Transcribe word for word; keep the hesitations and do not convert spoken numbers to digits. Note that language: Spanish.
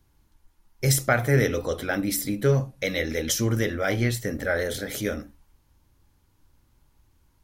Es parte del Ocotlán Distrito en el del Sur del Valles Centrales región.